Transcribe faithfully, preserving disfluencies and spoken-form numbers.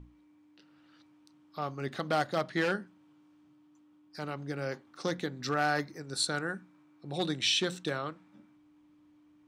I'm going to come back up here, and I'm going to click and drag in the center. I'm holding shift down.